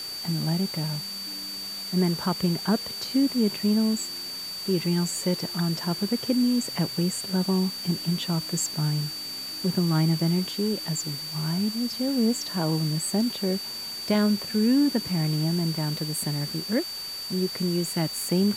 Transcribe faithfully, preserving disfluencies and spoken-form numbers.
and let it go. And then popping up to the adrenals. The adrenals sit on top of the kidneys at waist level and inch off the spine with a line of energy as wide as your wrist, hollow in the center, down through the perineum and down to the center of the earth. And you can use that same